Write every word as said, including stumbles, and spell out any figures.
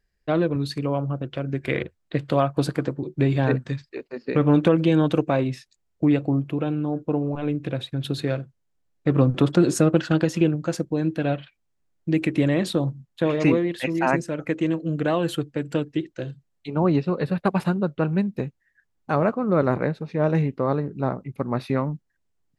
Dale, porque sí lo vamos a tachar de que es todas las cosas que te pu- te dije Sí, antes. sí, sí, sí. Pero de pronto alguien en otro país cuya cultura no promueve la interacción social, de pronto usted- esa persona casi que nunca se puede enterar de que tiene eso. O sea, ella puede Sí, vivir su vida sin saber exacto. que tiene un grado de su espectro autista. Y no, y eso, eso está pasando actualmente. Ahora con lo de las redes sociales y toda la, la información